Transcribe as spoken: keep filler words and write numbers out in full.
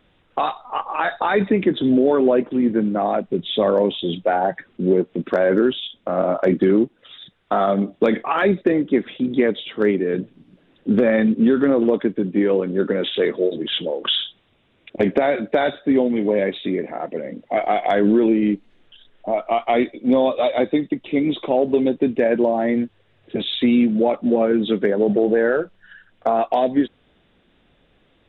I, I think it's more likely than not that Saros is back with the Predators. Uh, I do. Um, like, I think if he gets traded, then you're going to look at the deal and you're going to say, holy smokes. Like, that, that's the only way I see it happening. I, I, I really, uh, I, you know, I, I think the Kings called them at the deadline to see what was available there. Uh, obviously,